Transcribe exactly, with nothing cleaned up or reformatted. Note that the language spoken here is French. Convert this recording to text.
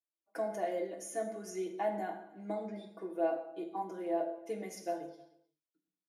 Quant à elle, s'imposaient Hana Mandlíková et Andrea Temesvári.